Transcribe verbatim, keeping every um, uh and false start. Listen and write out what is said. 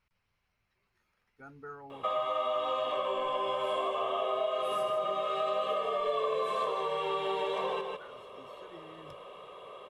Gun barrel.